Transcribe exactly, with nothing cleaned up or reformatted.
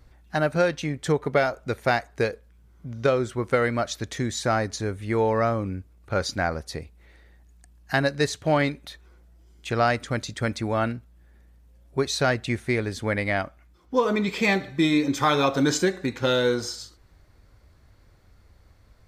And I've heard you talk about the fact that those were very much the two sides of your own personality. And at this point, July twenty twenty-one, which side do you feel is winning out? Well, I mean, you can't be entirely optimistic because